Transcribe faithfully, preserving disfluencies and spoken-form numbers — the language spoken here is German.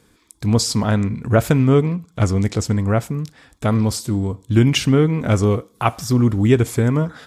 Du musst zum einen Refn mögen, also Nicolas Winding Refn, dann musst du Lynch mögen, also absolut weirde Filme,